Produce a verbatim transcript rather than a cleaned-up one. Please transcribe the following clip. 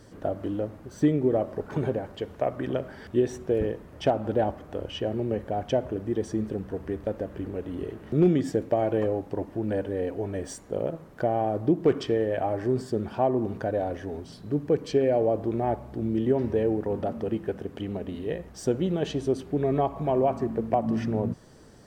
stabilă, singura propunere acceptabilă este cea dreaptă, și anume ca acea clădire să intre în proprietatea primăriei. Nu mi se pare o propunere onestă ca după ce a ajuns în halul în care a ajuns, după ce au adunat un milion de euro datorii către primărie, să vină și să spună: nu, acum luați-l pe patruzeci și nouă